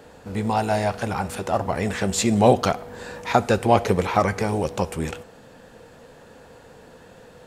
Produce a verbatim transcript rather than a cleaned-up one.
بما لا يقل عن فد أربعين خمسين موقع حتى تواكب الحركة والتطوير.